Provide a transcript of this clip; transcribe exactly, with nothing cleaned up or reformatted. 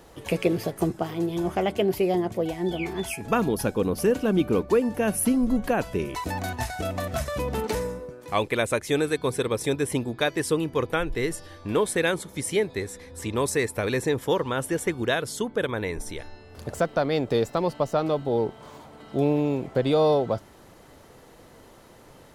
Que, que nos acompañen, ojalá que nos sigan apoyando más. Vamos a conocer la microcuenca Singucate. Aunque las acciones de conservación de Singucate son importantes, no serán suficientes si no se establecen formas de asegurar su permanencia. Exactamente, estamos pasando por un periodo bastante